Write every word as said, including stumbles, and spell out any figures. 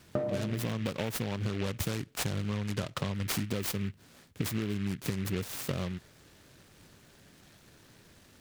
Amazon, but also on her website, shannon moroney dot com, and she does some just really neat things with um,